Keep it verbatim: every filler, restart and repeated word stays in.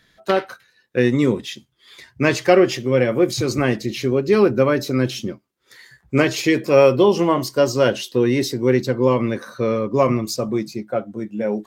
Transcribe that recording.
так не очень. Значит, короче говоря, вы все знаете, чего делать, давайте начнем. Значит, должен вам сказать, что если говорить о главных, главном событии как бы для Украины,